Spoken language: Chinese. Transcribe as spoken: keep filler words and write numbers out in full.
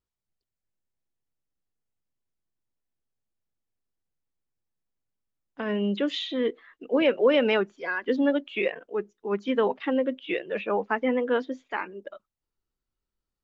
嗯，就是我也我也没有夹，就是那个卷，我我记得我看那个卷的时候，我发现那个是散的。